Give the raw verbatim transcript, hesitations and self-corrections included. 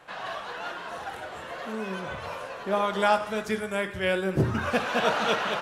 Mm. Jag har glatt mig till den här kvällen.